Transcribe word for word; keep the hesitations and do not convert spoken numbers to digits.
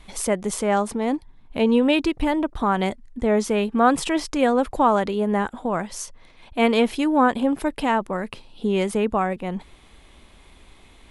said the salesman, "and you may depend upon it, there's a monstrous deal of quality in that horse, and if you want him for cab work, he is a bargain."